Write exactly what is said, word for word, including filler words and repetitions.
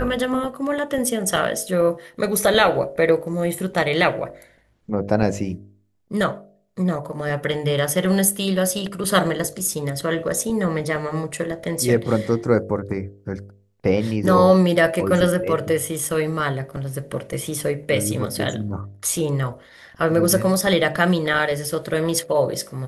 Me llamaba como la atención, ¿sabes? Yo me gusta el agua, pero como disfrutar el agua. No tan así. No, no, como de aprender a hacer un estilo así, cruzarme las piscinas o algo así, no me llama mucho la Y de atención. pronto otro deporte, el tenis No, o, mira que o con los bicicleta. deportes sí soy mala, con los deportes sí soy Los pésima, o deportes sí sea, no. sí, no. A mí me gusta como Me- salir a caminar, ese es otro de mis hobbies, como